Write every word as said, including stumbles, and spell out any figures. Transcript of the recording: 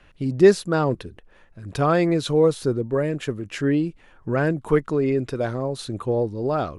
He dismounted, and tying his horse to the branch of a tree, ran quickly into the house and called aloud,